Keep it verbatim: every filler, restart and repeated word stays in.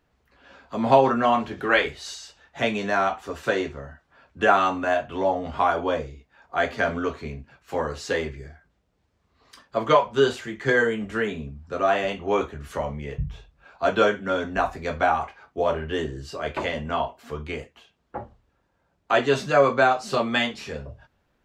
I'm holding on to grace, hanging out for favor. Down that long highway, I come looking for a savior. I've got this recurring dream that I ain't woken from yet. I don't know nothing about what it is I cannot forget. I just know about some mansion